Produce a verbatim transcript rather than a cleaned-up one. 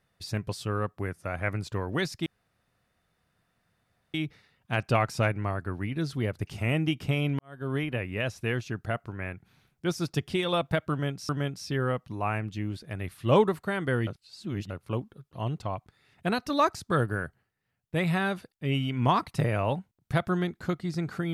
simple syrup with uh, Heaven's Door whiskey. At Dockside Margaritas, we have the Candy Cane Margarita. Yes, there's your peppermint. This is tequila, peppermint, peppermint syrup, lime juice, and a float of cranberry a float on top. And at Deluxe Burger, they have a mocktail, peppermint cookies and cream